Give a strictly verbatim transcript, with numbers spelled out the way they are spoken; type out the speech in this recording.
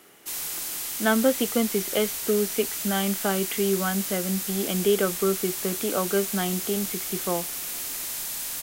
Number sequence is S two six nine five three one seven P and date of birth is thirty August nineteen sixty-four.